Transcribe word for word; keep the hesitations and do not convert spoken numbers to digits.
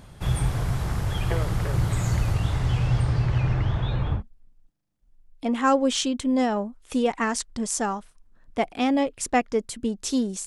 And how was she to know, Thea asked herself, that Anna expected to be teased?